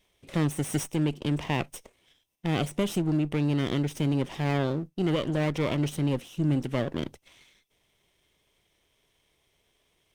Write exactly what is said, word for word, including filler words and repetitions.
comes to systemic impact, uh, especially when we bring in an understanding of how, you know, that larger understanding of human development.